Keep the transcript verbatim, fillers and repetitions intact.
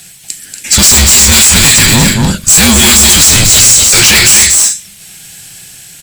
soixante-dix-neuf avenue de Nemours, zéro un zéro cinq six, Objectif.